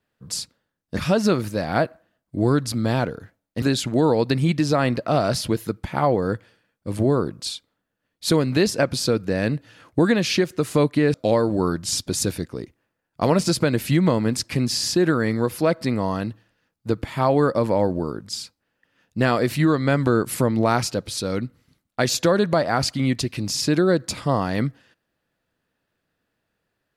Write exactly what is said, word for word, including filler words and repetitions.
Because of that, words matter in this world, and he designed us with the power of words. So in this episode then, we're going to shift the focus on our words specifically. I want us to spend a few moments considering, reflecting on the power of our words. Now, if you remember from last episode, I started by asking you to consider a time